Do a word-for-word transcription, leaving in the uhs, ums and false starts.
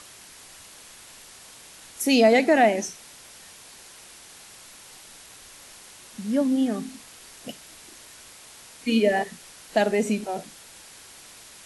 Sí, ¿allá qué hora es? Dios mío. Sí, ya, tardecito.